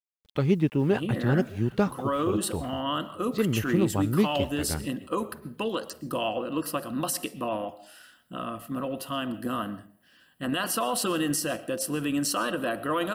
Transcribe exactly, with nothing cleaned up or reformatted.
とひ뒤둠에 acanak yuta grows on oak trees. We call this an oak bullet gall. It looks like a musket ball uh, from an old-time gun. And that's also an insect that's living inside of that, growing